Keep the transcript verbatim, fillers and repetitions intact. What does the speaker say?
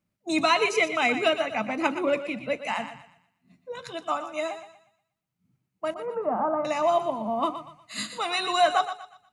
มีบ้านที่เชียงใหม่เพื่อจะกลับไปทำธุรกิจด้วยกันแล้วคือตอนเนี้ยมันไม่เหลืออะไรแล้วว่าหมอมันไม่รู้จะต้อง